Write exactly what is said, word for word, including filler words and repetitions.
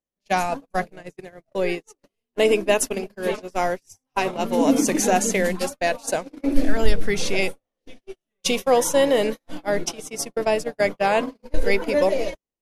job of recognizing their employees. And I think that's what encourages our high level of success here in dispatch. So I really appreciate Chief Rolson and our T C supervisor, Greg Dodd. Great people.